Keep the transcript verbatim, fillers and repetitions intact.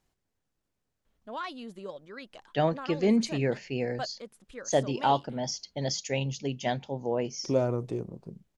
Now, I use the old Eureka. Don't give in to your fears, said the alchemist in a strangely gentle voice. Claro, tío, no te...